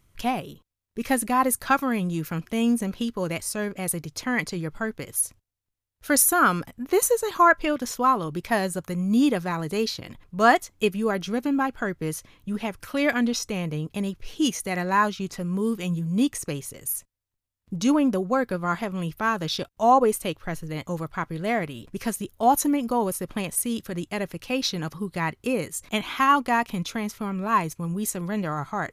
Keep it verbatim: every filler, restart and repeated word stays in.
okay, because God is covering you from things and people that serve as a deterrent to your purpose. For some, this is a hard pill to swallow because of the need of validation. But if you are driven by purpose, you have clear understanding and a peace that allows you to move in unique spaces. Doing the work of our Heavenly Father should always take precedent over popularity, because the ultimate goal is to plant seed for the edification of who God is and how God can transform lives when we surrender our heart.